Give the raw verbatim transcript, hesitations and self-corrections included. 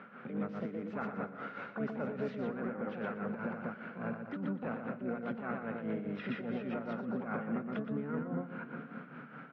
rimasterizzata. Questa versione però l'hanno data uh, tutta la chitarra che ci piaceva ascoltare, ma torniamo